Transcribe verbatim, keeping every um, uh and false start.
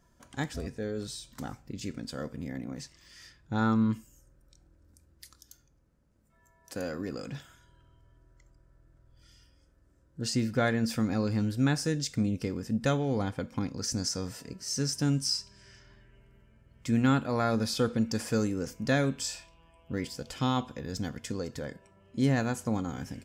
Actually, there's... Well, the achievements are open here anyways. Um... To reload. Receive guidance from Elohim's message. Communicate with a devil. Laugh at pointlessness of existence. Do not allow the serpent to fill you with doubt. Reach the top. It is never too late to... Yeah, that's the one I think.